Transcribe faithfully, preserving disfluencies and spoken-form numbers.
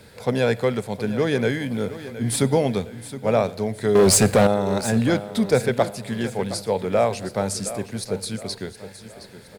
première école de Fontainebleau, il y en a eu une, une seconde. Voilà, donc euh, c'est un, un lieu tout à fait particulier pour l'histoire de l'art. Je ne vais pas insister plus là-dessus parce que